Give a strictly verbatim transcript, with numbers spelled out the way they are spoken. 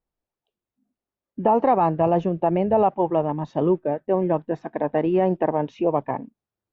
D'altra banda, l'Ajuntament de la Pobla de Massaluca té un lloc de secretaria a intervenció vacant.